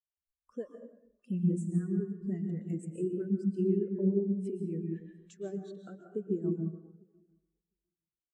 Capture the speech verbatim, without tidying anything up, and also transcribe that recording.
Clip came the sound of pleasure as Abram's dear old figure trudged up the hill.